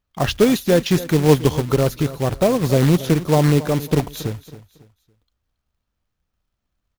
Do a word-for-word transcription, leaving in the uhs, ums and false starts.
А что если очисткой воздуха в городских кварталах займутся рекламные конструкции?